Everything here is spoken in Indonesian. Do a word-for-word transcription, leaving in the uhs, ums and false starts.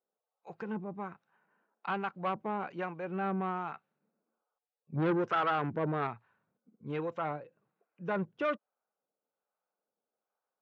Oh kenapa Pak? Anak Bapak yang bernama Nyewotara umpama Nyewota dan cot